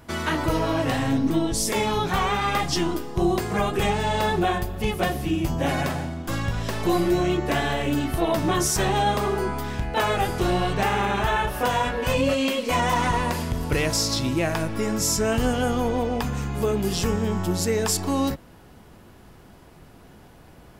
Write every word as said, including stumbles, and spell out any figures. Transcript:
Agora no seu rádio, o programa Viva a Vida, com muita informação para toda a família. Preste atenção, vamos juntos escutar.